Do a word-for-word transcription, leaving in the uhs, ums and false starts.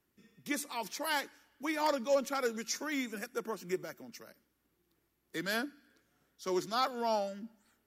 gets off track, we ought to go and try to retrieve and help that person get back on track. Amen? So it's not wrong